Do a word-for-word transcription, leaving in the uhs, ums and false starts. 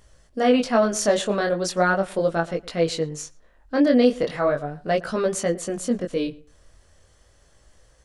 Lady Talent's social manner was rather full of affectations. Underneath it, however, lay common sense and sympathy.